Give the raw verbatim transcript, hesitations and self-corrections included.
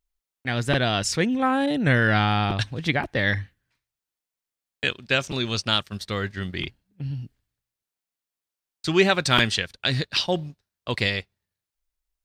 Now, is that a swing line, or uh, what you got there? It definitely was not from Storage Room B. Mm-hmm. So we have a time shift. I, how, okay.